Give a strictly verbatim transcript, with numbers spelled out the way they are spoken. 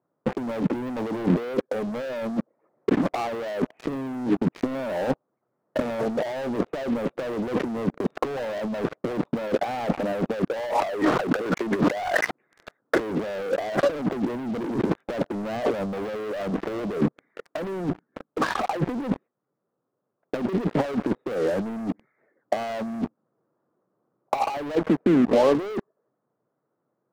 my dream a little bit, and then I uh, changed the channel, and all of a sudden I started looking at the score on my Sportsnet app, and I was like, oh, I, I better change it back, because uh, I don't think anybody was expecting that one the way it unfolded. I mean, I think it's, I think it's hard to say. I mean, um, I, I like to see more of it.